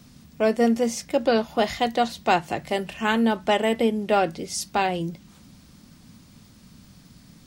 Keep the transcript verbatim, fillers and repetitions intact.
Roedd yn ddisgybl chweched dosbarth ac yn rhan o Bererindod i Sbaen.